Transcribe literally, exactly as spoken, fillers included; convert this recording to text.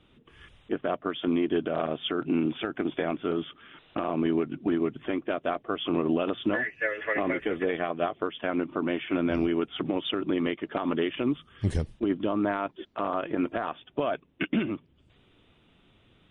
if that person needed uh, certain circumstances, um, we would we would think that that person would let us know um, because they have that firsthand information, and then we would most certainly make accommodations. Okay. We've done that uh, in the past, but